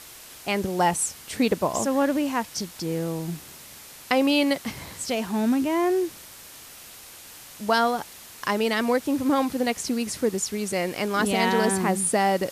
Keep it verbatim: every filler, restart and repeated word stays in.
and less treatable. So what do we have to do? I mean... Stay home again? Well, I mean, I'm working from home for the next two weeks for this reason. And Los yeah. Angeles has said